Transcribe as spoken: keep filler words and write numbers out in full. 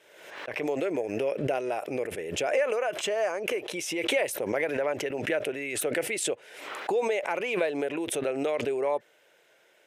Da che mondo è mondo? Dalla Norvegia. E allora c'è anche chi si è chiesto, magari davanti ad un piatto di stoccafisso, come arriva il merluzzo dal nord Europa